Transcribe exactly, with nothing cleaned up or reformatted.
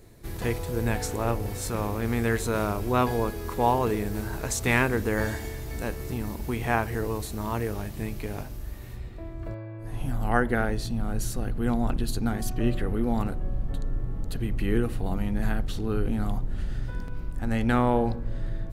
take to the next level. So I mean, there's a level of quality and a standard there that, you know, we have here at Wilson Audio. I think uh, you know, our guys, you know, it's like we don't want just a nice speaker. We want it to be beautiful. I mean, absolute, you know, and they know